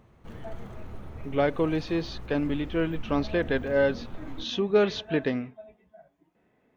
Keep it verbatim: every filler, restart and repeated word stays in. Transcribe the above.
Glycolysis can be literally translated as "sugar splitting".